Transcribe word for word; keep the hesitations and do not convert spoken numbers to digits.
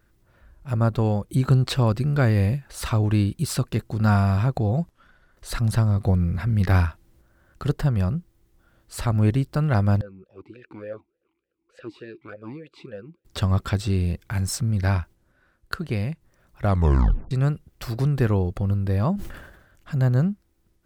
아마도 이 근처 어딘가에 사울이 있었겠구나 하고 상상하곤 합니다. 그렇다면 사무엘이 있던 라마는 어디일까요? 사실 라마의 위치는 정확하지 않습니다. 크게 라마는 두 군데로 보는데요. 하나는